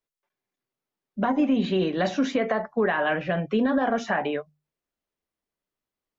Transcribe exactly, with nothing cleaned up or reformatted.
Va dirigir la Societat Coral Argentina de Rosario.